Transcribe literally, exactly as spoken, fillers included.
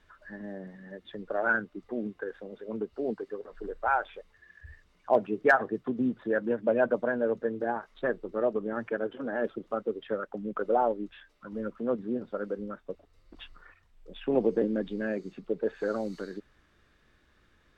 eh, centravanti, punte, sono secondo punte, giocano sulle fasce. Oggi è chiaro che tu dici abbiamo sbagliato a prendere Openda, certo, però dobbiamo anche ragionare sul fatto che c'era comunque Vlahovic, almeno fino a oggi non sarebbe rimasto Vlahovic. Nessuno poteva immaginare che si potesse rompere